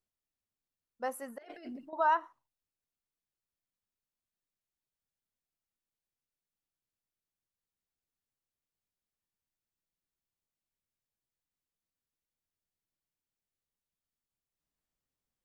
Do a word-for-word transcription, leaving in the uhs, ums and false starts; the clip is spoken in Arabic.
بس ازاي بتجيبوه بقى؟